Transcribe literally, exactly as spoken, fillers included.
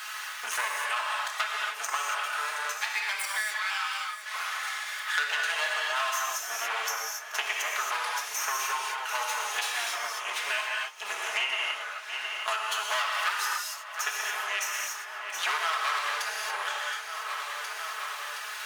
Is that not, is my math correct? I think that's correct. For internet analysis videos, take a deeper look into the social and cultural issues on the internet and in the media. On July first, Tiffany released You're Not Relevant Anymore.